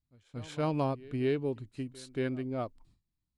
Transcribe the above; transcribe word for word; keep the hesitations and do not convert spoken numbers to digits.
I shall not be able to keep standing up.